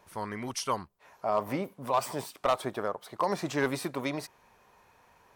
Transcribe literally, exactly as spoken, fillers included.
telefónnym účtom. A vy vlastne pracujete v Európskej komisii, čiže vy si tu vymyslíte